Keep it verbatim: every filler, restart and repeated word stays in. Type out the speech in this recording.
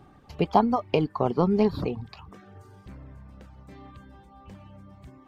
respetando el cordón del centro.